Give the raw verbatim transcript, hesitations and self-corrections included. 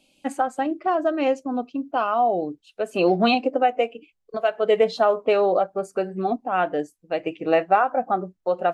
É só, só em casa mesmo, no quintal. Tipo assim, o ruim é que tu vai ter que, tu não vai poder deixar o teu, as tuas coisas montadas. Tu vai ter que levar para quando for trabalhar.